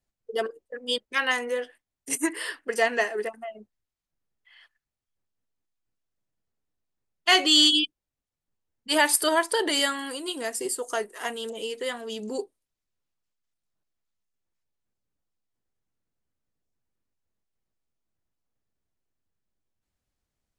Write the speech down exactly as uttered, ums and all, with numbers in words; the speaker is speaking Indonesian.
Udah mencerminkan anjir. Bercanda, bercanda. Eh di di Hearts to Hearts tuh ada yang ini nggak sih suka anime itu yang wibu?